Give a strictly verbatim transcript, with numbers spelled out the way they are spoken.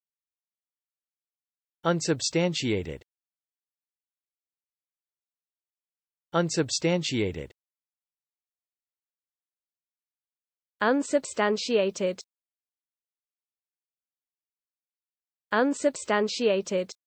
Unsubstantiated. Unsubstantiated. Unsubstantiated. Unsubstantiated.